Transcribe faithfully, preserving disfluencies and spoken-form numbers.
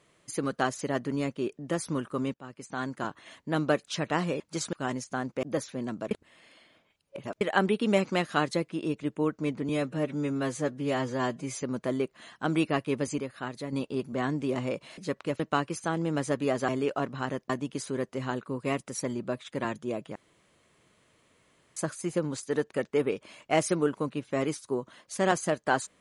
से मुतासिरा दुनिया के दस मुल्कों में पाकिस्तान का नंबर छठा है, जिसमें अफगानिस्तान पे दसवें नंबर। फिर अमरीकी महकमा खारजा की एक रिपोर्ट में दुनिया भर में मजहबी आज़ादी से मुतल्लिक अमरीका के वजीर खारजा ने एक बयान दिया है, जबकि पाकिस्तान में मजहबी आज़ादी और भारत आदि की सूरत हाल को गैर तसल्ली बख्श करार दिया गया। सख्ती से मुस्तरद करते हुए ऐसे मुल्कों की फहरिस्त को सरासर तास